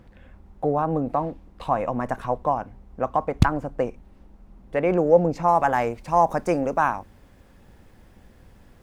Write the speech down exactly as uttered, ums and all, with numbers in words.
กูว่ามึงต้องถอยออกมาจากเขาก่อนแล้วก็ไปตั้งสติจะได้รู้ว่ามึงชอบอะไรชอบเขาจริงหรือเปล่า